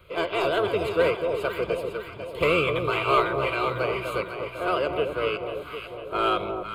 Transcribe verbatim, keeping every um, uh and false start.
Yeah, yeah, everything's great, except for this pain in my arm, you know, but it's like, oh, I'm just great. Um,